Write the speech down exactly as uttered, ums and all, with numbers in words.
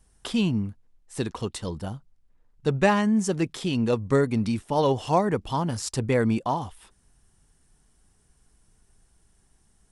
"King," said Clotilda, "the bands of the King of Burgundy follow hard upon us to bear me off."